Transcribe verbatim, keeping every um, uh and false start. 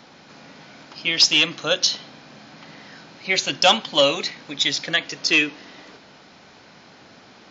Here's the input. Here's the dump load, which is connected to